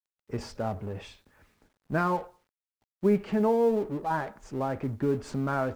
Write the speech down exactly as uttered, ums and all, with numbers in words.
established. Now, we can all act like a good Samaritan